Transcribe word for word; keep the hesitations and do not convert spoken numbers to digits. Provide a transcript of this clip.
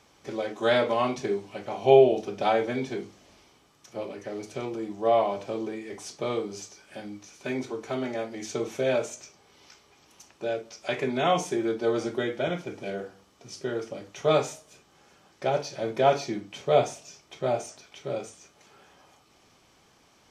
could like grab onto, like a hole to dive into. Felt like I was totally raw, totally exposed, and things were coming at me so fast that I can now see that there was a great benefit there. The Spirit's like, trust, got you, I've got you, trust, trust, trust.